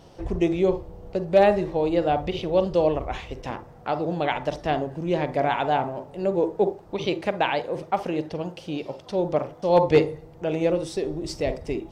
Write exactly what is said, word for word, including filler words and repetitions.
ku dhigiyo badbaadi hooyada bixi one dollar ah xitaa aad ugu magac dartaan oo guryaha garaacdaan oo inagoo og wixii ka dhacay afar iyo tobankii October toobe dhalinyaradu si ugu istaagtay